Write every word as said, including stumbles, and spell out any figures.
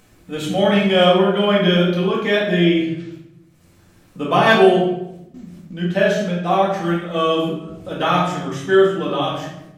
This morning uh, we're going to, to look at the, the Bible, New Testament doctrine of adoption or spiritual adoption.